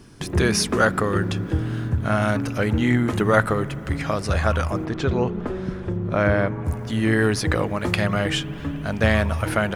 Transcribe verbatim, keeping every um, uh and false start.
this record, and I knew the record because I had it on digital uh, years ago when it came out, and then I found